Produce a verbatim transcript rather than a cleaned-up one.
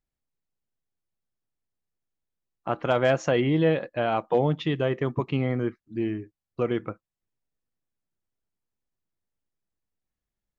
Atravessa a ilha, é, a ponte, e daí tem um pouquinho ainda de, de Floripa.